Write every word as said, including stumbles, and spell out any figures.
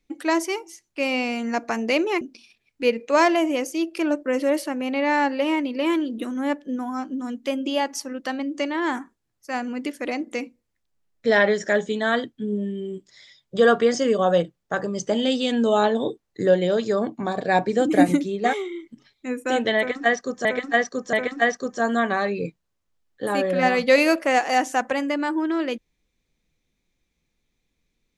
clases que en la pandemia, virtuales y así, que los profesores también era lean y lean y yo no, no, no entendía absolutamente nada. O sea, es muy diferente. Claro, es que al final mm, yo lo pienso y digo, a ver, para que me estén leyendo algo, lo leo yo más rápido, tranquila, sin tener que Exacto. estar escuchando, que estar escuchando, que estar escuchando a nadie, la Sí, claro, verdad. yo digo que hasta aprende más uno leyendo.